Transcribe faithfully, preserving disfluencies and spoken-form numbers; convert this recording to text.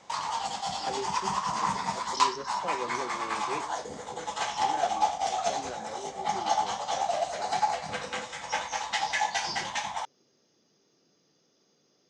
ariko akomeza asaba abayobozi inama inama y'ubuyobozi